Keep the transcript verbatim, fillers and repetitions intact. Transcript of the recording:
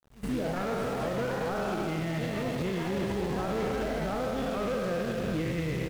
किसी अदालत से ऑर्डर आ चुके हैं, जिनके मुताबिक अदालत ने ऑर्डर जारी किए हैं।